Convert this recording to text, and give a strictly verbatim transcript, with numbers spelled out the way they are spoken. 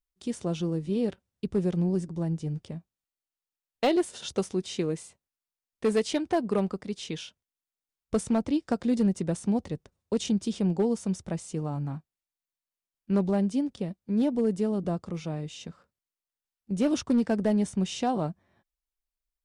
Ки сложила веер и повернулась к блондинке. «Элис, что случилось? Ты зачем так громко кричишь? Посмотри, как люди на тебя смотрят», — очень тихим голосом спросила она. Но блондинке не было дела до окружающих. Девушку никогда не смущало,